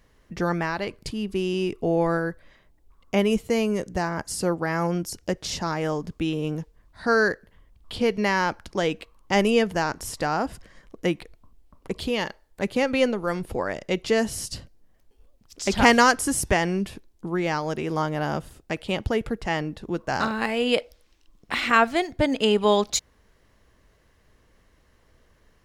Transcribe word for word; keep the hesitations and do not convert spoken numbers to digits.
dramatic T V or anything that surrounds a child being hurt, kidnapped, like any of that stuff, like I can't I can't be in the room for it. It just it's I tough. cannot suspend reality long enough. I can't play pretend with that. I haven't been able to